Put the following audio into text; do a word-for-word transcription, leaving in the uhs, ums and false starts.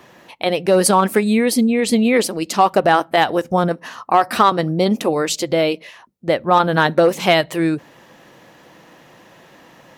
And it goes on for years and years and years. And we talk about that with one of our common mentors today that Ron and I both had through